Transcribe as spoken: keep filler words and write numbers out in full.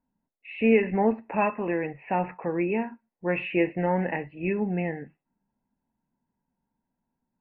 She is most popular in South Korea, where she is known as Yoo Min.